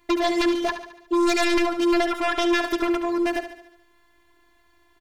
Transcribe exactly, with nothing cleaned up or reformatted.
ഇങ്ങനെയാണോ നിങ്ങളൊരു ഫ്ലോട്ടിംഗ് നടത്തിക്കൊണ്ടു പോകുന്നത്?